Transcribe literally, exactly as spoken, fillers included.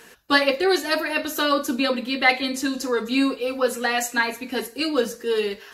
But if there was ever an episode to be able to get back into to review, it was last night's, because it was good.